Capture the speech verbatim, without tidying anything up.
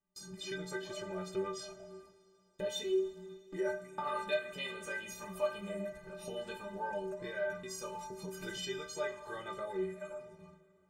She looks like she's from Last of Us. Does she? Yeah. I don't know, Devin Kane looks like he's from fucking a whole different world. Yeah. He's so old. She looks like grown-up Ellie.